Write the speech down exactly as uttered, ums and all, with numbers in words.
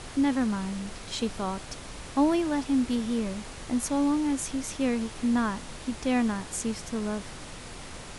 Never mind, she thought. Only let him be here, and so long as he's here he cannot, he dare not cease to love.